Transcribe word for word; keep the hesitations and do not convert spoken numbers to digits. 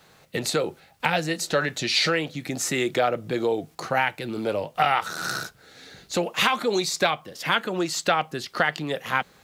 And so as it started to shrink, you can see it got a big old crack in the middle. Ugh. So how can we stop this? How can we stop this cracking that happens?